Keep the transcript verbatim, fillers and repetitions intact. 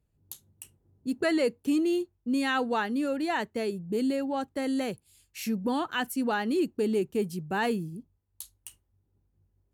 Ìpele Kìíní ni a wà ní orí àtẹ ìgbéléwọ́ tẹ́lẹ̀, ṣùgbọ́n a ti wà ní Ìpele Kejì báyìí.